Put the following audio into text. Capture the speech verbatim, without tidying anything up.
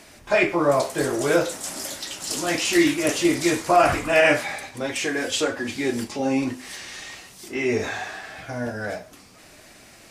paper off there with. So make sure you got you a good pocket knife. Make sure that sucker's good and clean. Yeah, all right.